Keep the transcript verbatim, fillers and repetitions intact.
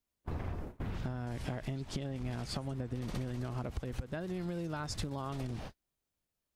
uh, or, and killing uh, someone that didn't really know how to play, but that didn't really last too long, and